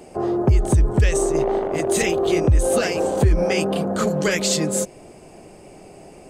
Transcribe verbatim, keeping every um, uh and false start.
It's invested in taking this life and making corrections.